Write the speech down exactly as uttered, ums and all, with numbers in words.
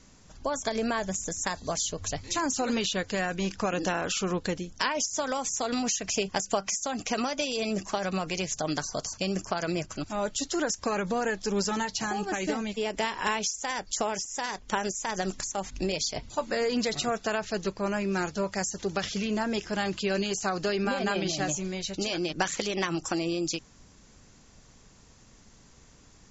باز ماذا سات بار شکر. چند سال میشه که می کارت شروع کردی؟ هشت سال هفت سال میشه که از پاکستان که ماده این کار ما گرفتم در خود این کار میکنم. چطور از کاربارت روزانه چند پیدا میکنی؟ یک هشتصد چهارصد پانصد هم قصافت میشه. خب اینجا چهار طرف دکانای مردا کسی تو بخیلی نمیکنن که یعنی سودای ما نمیشه از این میشه؟ نه نه بخیلی نمیکنه اینجا.